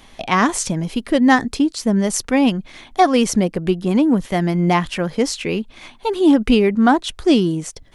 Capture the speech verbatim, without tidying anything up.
asked him if he could not teach them this spring, at least make a beginning with them in natural history, and he appeared much pleased.